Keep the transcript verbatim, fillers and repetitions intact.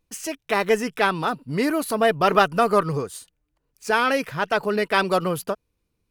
आवश्यक कागजी काममा मेरो समय बर्बाद नगर्नुहोस्। चाँडै खाता खोल्ने काम गर्नुहोस् त!